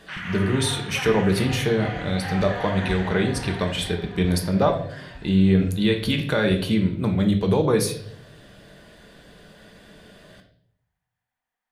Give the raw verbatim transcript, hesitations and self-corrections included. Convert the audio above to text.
Дивлюсь, що роблять інші стендап-коміки українські, в тому числі підпільний стендап. І є кілька, які ну, мені подобаються.